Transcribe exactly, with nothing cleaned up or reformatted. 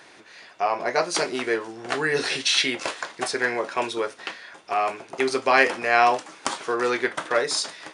Um, I got this on eBay really cheap, considering what it comes with. Um, it was a buy it now for a really good price.